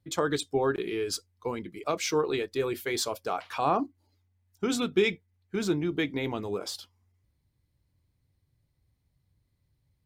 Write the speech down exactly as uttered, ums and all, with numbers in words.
Targets board is going to be up shortly at daily faceoff dot com. Who's the big, who's the new big name on the list?